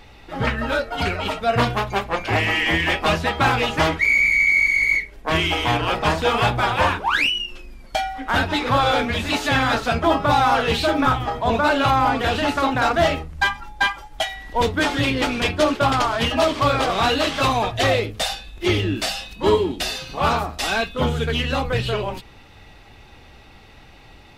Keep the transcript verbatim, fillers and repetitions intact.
Le tir il est passé par ici. Il repassera par là. Un tigre musicien, ça ne compte pas les chemins. On va l'engager sans tarder. Au public mécontent, il montrera les dents et il bourrera à tous ceux qui l'empêcheront.